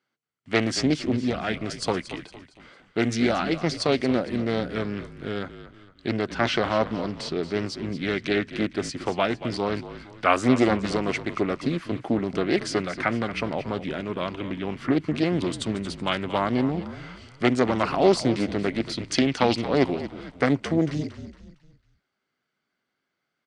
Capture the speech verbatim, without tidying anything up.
wenn es nicht um ihr eigenes Zeug geht. Wenn sie ihr eigenes Zeug in der, in der, ähm, äh, in der Tasche haben und äh, wenn es um ihr Geld geht, das sie verwalten sollen, da sind sie dann besonders spekulativ und cool unterwegs und da kann dann schon auch mal die ein oder andere Million flöten gehen, so ist zumindest meine Wahrnehmung. Wenn es aber nach außen geht und da geht es um zehntausend Euro, dann tun die